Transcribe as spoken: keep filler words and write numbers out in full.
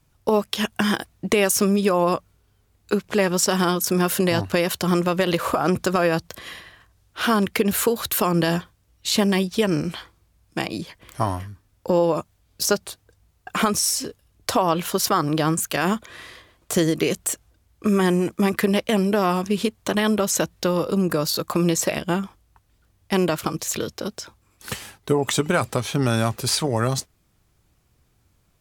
Och det som jag upplever så här, som jag har funderat ja. på i efterhand, var väldigt skönt. Det var ju att han kunde fortfarande känna igen mig. Ja. Och så att hans tal försvann ganska tidigt. Men man kunde ändå, vi hittade ändå sätt att umgås och kommunicera ända fram till slutet. Du har också berättat för mig att det svåraste